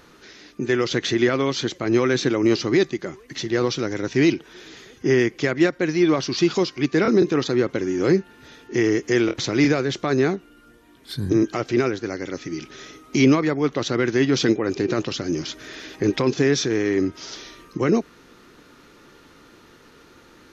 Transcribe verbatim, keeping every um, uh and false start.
de los exiliados españoles en la Unión Soviética, exiliados en la Guerra Civil, eh, que había perdido a sus hijos, literalmente los había perdido, ¿eh? Eh, en la salida de España sí. a finales de la Guerra Civil, y no había vuelto a saber de ellos en cuarenta y tantos años. Entonces, eh, bueno...